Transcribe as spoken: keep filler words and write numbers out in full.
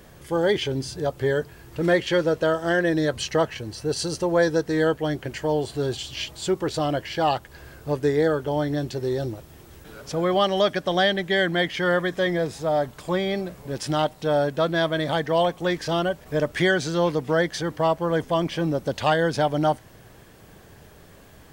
perforations up here to make sure that there aren't any obstructions. This is the way that the airplane controls the sh supersonic shock of the air going into the inlet. So we want to look at the landing gear and make sure everything is uh, clean. It's not, uh, doesn't have any hydraulic leaks on it. It appears as though the brakes are properly functioned, that the tires have enough